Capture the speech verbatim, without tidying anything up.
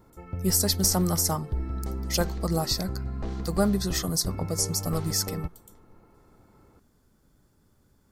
Jesteśmy sam na sam, rzekł Podlasiak, do głębi wzruszony swym obecnym stanowiskiem.